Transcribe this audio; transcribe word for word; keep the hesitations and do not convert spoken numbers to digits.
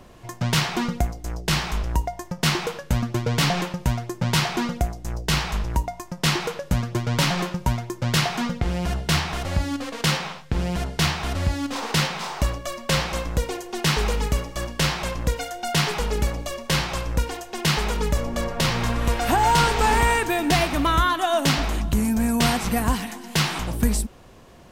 Got